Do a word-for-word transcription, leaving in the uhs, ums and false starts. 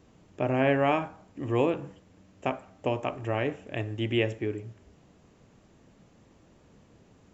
Pereira Road Toh Tuck Drive and D B S Building